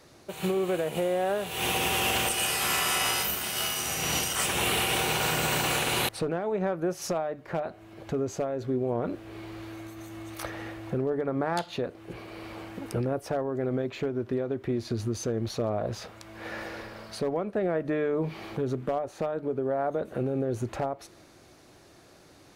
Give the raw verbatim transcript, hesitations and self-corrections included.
Let's move it a hair. So now we have this side cut to the size we want, and we're going to match it, and that's how we're going to make sure that the other piece is the same size. So one thing I do, there's a side with the rabbit, and then there's the top.